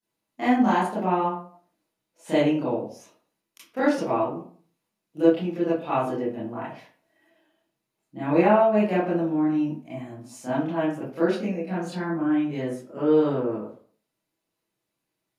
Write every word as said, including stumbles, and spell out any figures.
And last of all, setting goals. First of all, looking for the positive in life. Now, we all wake up in the morning, and sometimes the first thing that comes to our mind is, ugh,